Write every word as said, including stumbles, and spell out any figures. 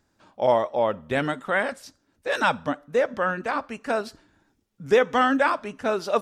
or or Democrats, they're not bur- they're burned out because they're burned out because of